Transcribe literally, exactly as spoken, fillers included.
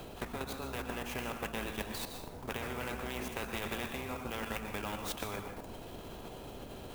a personal definition of intelligence, but everyone agrees that the ability of learning belongs to it.